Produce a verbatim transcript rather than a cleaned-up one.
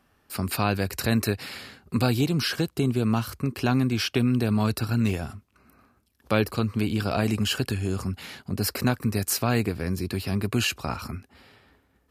vom Pfahlwerk trennte. Bei jedem Schritt, den wir machten, klangen die Stimmen der Meuterer näher. Bald konnten wir ihre eiligen Schritte hören und das Knacken der Zweige, wenn sie durch ein Gebüsch brachen.